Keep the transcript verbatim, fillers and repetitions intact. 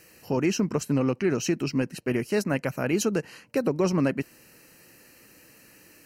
προχωρήσουν προς την ολοκλήρωσή τους, με τις περιοχές να εκαθαρίζονται και τον κόσμο να επιτρέψει